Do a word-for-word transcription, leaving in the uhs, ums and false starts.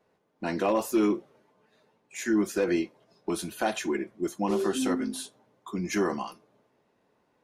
Mangalathu Chiruthevi was infatuated with one of her servants, Kunjuraman.